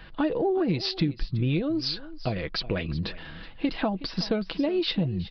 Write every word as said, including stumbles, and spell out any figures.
"I always stoop meals," I explained. "It helps the circulation."